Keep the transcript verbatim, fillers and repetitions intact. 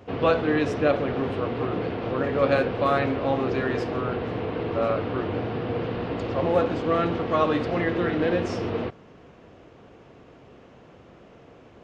but there is definitely room for improvement. We're going to go ahead and find all those areas for uh, improvement. So I'm going to let this run for probably twenty or thirty minutes.